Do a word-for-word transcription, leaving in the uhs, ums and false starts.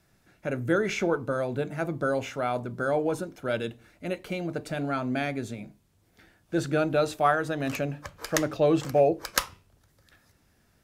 Had a very short barrel, didn't have a barrel shroud, the barrel wasn't threaded, and it came with a ten round magazine. This gun does fire, as I mentioned, from a closed bolt.